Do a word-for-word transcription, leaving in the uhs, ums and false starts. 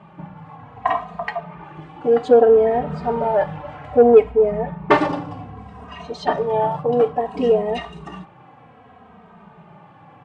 kencurnya sama kunyitnya, sisanya kunyit tadi ya.